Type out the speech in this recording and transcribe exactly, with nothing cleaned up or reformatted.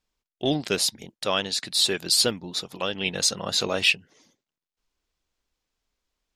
All this meant diners could serve as symbols of loneliness and isolation.